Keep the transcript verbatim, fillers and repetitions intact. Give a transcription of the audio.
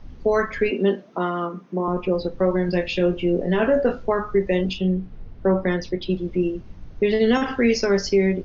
four treatment um, modules or programs I've showed you, and out of the four prevention programs for T D B, there's enough resource here to